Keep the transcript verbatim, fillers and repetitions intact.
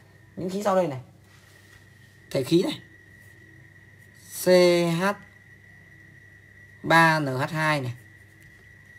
những khí sau đây này. Thể khí này. xê hát ba en hát hai này.